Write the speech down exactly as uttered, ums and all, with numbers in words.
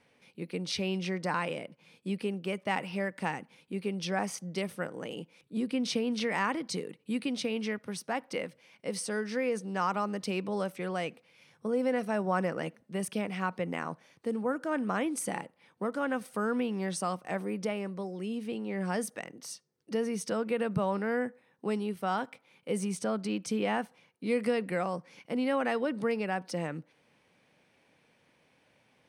You can change your diet. You can get that haircut. You can dress differently. You can change your attitude. You can change your perspective. If surgery is not on the table, if you're like, well, even if I want it, like this can't happen now, then work on mindset. Work on affirming yourself every day and believing your husband. Does he still get a boner when you fuck? Is he still D T F? You're good, girl. And you know what? I would bring it up to him.